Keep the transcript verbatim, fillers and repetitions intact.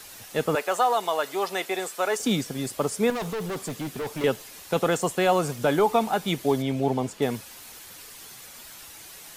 Это доказало молодежное первенство России среди спортсменов до двадцати трёх лет, которое состоялось в далеком от Японии Мурманске.